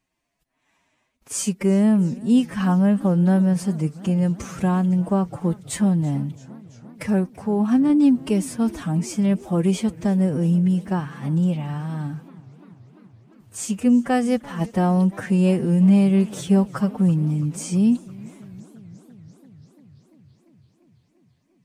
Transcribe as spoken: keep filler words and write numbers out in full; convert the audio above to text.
지금 이 강을 건너면서 느끼는 불안과 고초는 결코 하나님께서 당신을 버리셨다는 의미가 아니라 지금까지 받아온 그의 은혜를 기억하고 있는지,